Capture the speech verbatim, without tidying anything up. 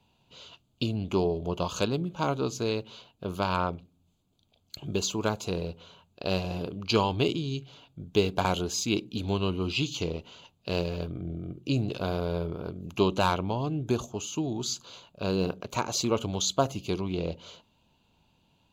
این دو مداخله میپردازه و به صورت جامعی به بررسی ایمونولوژیک این دو درمان، به خصوص تأثیرات مثبتی که روی